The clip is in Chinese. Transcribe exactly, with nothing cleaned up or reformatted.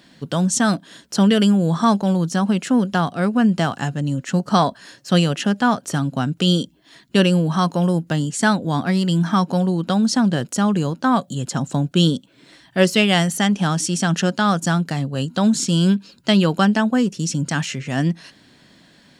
东向，从六零五号公路交汇处到 Irwindale Avenue 出口，所有车道将关闭。六零五号公路北向往二一零号公路东向的交流道也将封闭。而虽然三条西向车道将改为东行，但有关单位提醒驾驶人